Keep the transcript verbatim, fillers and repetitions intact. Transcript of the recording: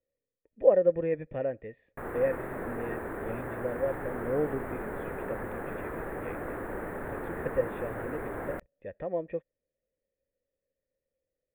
Bu arada buraya bir parantez. Eğer dinleyen yayıncılar varsa ne olur bir Su Kitabı Türkçe çevirisi yayınlayın. Hakikaten şahane bir kitap. Ya tamam çok